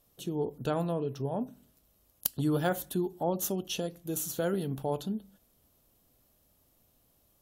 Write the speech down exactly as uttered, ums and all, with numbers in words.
you downloaded ROM, you have to also check, this is very important,